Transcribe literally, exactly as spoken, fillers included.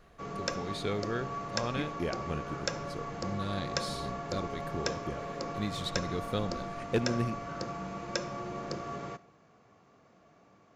the voiceover on it? Yeah, I'm going to do the voiceover. Nice. That'll be cool. Yeah. And he's just going to go film it. And then he...